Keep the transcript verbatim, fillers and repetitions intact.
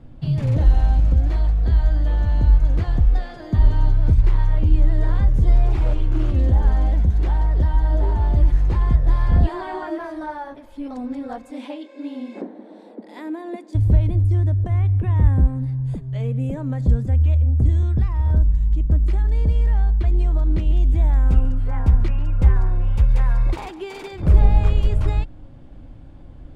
You only love to hate me. I'ma let you fade into the background. Baby, all my shows are getting too loud. Keep on turning it up and you want me down. Negative taste.